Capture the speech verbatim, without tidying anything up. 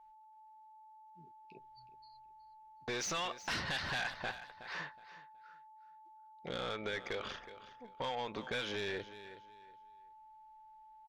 deux cents. Ah, d'accord. Bon, en tout cas, j'ai